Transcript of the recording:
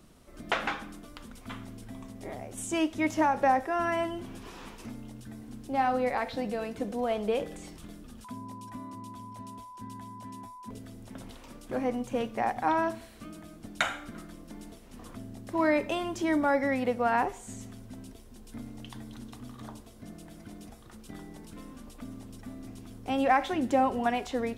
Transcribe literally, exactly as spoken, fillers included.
Alright, stake your top back on. Now we are actually going to blend it. Go ahead and take that off. Pour it into your margarita glass. And you actually don't want it to reach